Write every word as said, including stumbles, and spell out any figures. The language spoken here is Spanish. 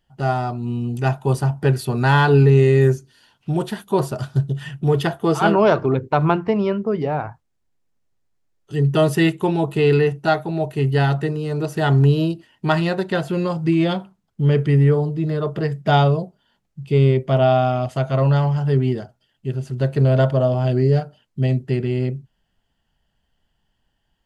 hasta, mm, las cosas personales, muchas cosas, muchas Ah, cosas. no, ya tú lo estás manteniendo ya. Entonces, como que él está como que ya teniéndose a mí. Imagínate que hace unos días me pidió un dinero prestado que para sacar unas hojas de vida. Y resulta que no era para hojas de vida. Me enteré